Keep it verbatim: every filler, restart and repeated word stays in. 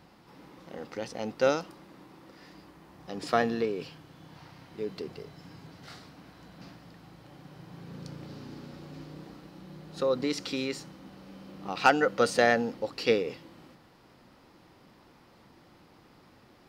and press enter, and finally you did it. So these keys are one hundred percent okay.